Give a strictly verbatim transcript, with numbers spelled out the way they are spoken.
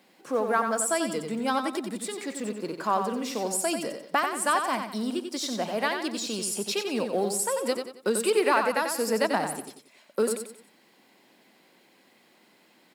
programlasaydı, dünyadaki bütün kötülükleri kaldırmış olsaydı, ben zaten iyilik dışında herhangi bir şeyi seçemiyor olsaydım, özgür iradeden söz edemezdik. Özgür...